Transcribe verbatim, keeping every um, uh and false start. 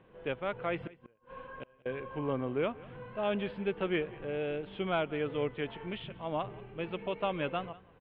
ilk defa Kayseri'de e, kullanılıyor. Daha öncesinde tabii e, Sümer'de yazı ortaya çıkmış ama Mezopotamya'dan